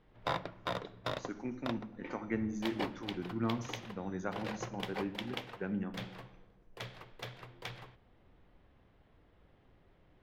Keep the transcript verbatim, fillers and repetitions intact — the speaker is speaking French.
Ce canton est organisé autour de Doullens dans les arrondissements d'Abbeville et d'Amiens.